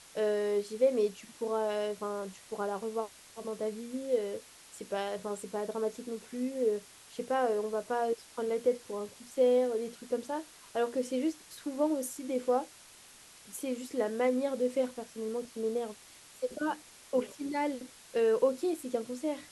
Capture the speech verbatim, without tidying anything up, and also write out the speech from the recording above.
Heu, j'y vais, mais tu pourras enfin, tu pourras la revoir dans ta vie, heu, c'est pas enfin, c'est pas dramatique non plus, heu, je sais pas, heu, on va pas se prendre la tête pour un concert, des trucs comme ça. Alors que c'est juste souvent aussi des fois, c'est juste la manière de faire personnellement qui m'énerve. C'est pas au final, heu, OK, c'est qu'un concert.